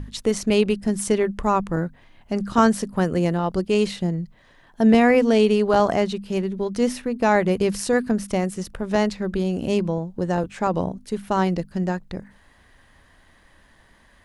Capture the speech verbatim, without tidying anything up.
this may be considered proper, and consequently an obligation. A married lady well educated will disregard it if circumstances prevent her being able, without trouble, to find a conductor.